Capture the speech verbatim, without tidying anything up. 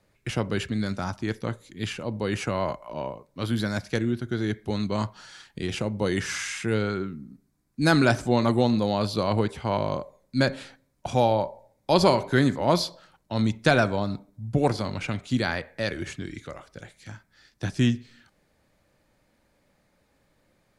és abba is mindent átírtak, és abba is a, a, az üzenet került a középpontba, és abba is nem lett volna gondom azzal, hogyha mert ha az a könyv az, ami tele van borzalmasan király erős női karakterekkel. Tehát így